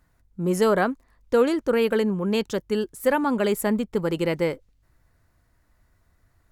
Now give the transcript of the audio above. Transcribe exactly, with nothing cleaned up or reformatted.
மிசோரம் தொழில்துறைகளின் முன்னேற்றத்தில் சிரமங்களை சந்தித்து வருகிறது.